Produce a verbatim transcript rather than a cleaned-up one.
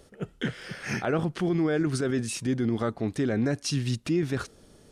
Alors pour Noël, vous avez décidé de nous raconter la nativité vers